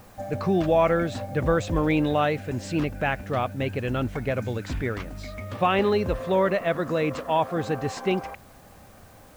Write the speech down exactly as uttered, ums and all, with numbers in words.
The cool waters, diverse marine life, and scenic backdrop make it an unforgettable experience. Finally, the Florida Everglades offers a distinct